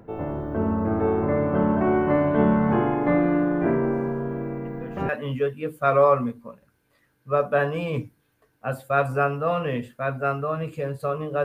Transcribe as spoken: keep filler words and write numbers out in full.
اینجا دیگه فرار میکنه و بنی از فرزندانش، فرزندانی که انسانی